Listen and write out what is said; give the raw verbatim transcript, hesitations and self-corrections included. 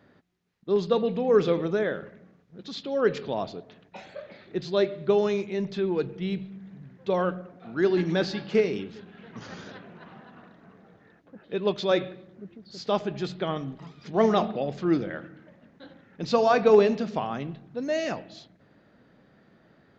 Those double doors over there, it's a storage closet. It's like going into a deep, dark, really messy cave. It looks like stuff had just gone thrown up all through there. And so I go in to find the nails.